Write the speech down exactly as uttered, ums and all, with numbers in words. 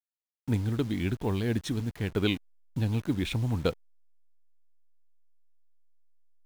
നിങ്ങളുടെ വീട് കൊള്ളയടിച്ചുവെന്ന് കേട്ടതിൽ ഞങ്ങൾക്ക് വിഷമമുണ്ട്.